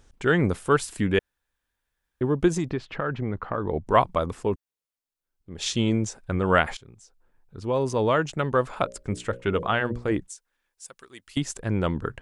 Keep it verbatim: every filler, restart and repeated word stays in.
During the first few days, they were busy discharging the cargo brought by the flotation, the machines, and the rations, as well as a large number of huts constructed of iron plates, separately pieced and numbered.